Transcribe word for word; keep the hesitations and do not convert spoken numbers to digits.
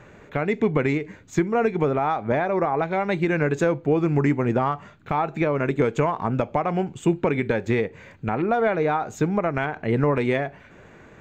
கணிப்புப்படி சிம்ரனுக்கு பதிலாக வேற ஒரு அழகான ஹீரோ நடித்த போதும் முடிவு பண்ணி தான் கார்த்திகாவை நடிக்க வச்சோம். அந்த படமும் சூப்பர் ஹிட் ஆச்சு. நல்ல வேலையாக சிம்ரனை என்னுடைய